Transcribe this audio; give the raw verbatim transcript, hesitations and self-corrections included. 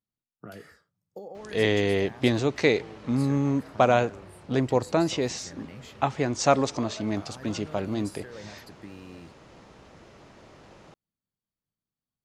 Eh, pienso que mm, para la importancia es afianzar los conocimientos principalmente.